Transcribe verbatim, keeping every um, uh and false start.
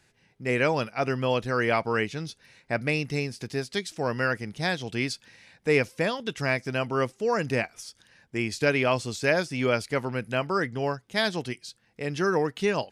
NATO and other military operations have maintained statistics for American casualties. They have failed to track the number of foreign deaths. The study also says the U S government number ignore casualties, injured or killed.